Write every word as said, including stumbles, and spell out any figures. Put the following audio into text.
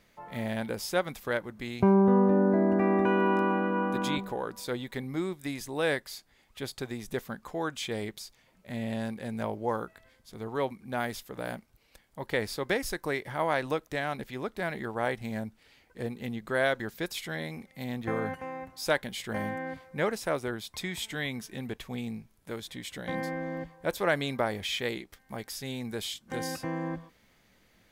And a seventh fret would be the G chord. So you can move these licks just to these different chord shapes and, and they'll work. So they're real nice for that. Okay, so basically how I look down, if you look down at your right hand and, and you grab your fifth string and your second string, notice how there's two strings in between those two strings. That's what I mean by a shape, like seeing this, this